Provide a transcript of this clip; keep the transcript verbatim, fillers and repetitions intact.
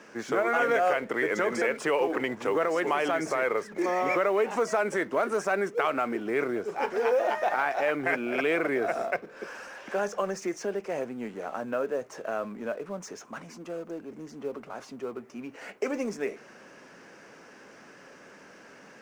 So no, no, no, the country, the and, and that's your opening joke. You gotta wait Smiley for sunset. You gotta wait for sunset. Once the sun is down, I'm hilarious. I am hilarious. Guys, honestly, it's so lucky having you here. I know that, um, you know, everyone says money's in Joburg, everything's in Joburg, life's in Joburg, T V, everything's there.